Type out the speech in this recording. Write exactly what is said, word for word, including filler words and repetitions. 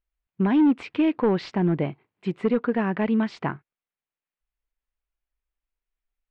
毎日稽古をしたので実力が上がりました。